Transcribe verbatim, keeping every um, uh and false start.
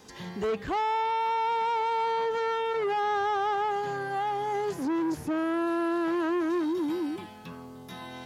They call the rising sun.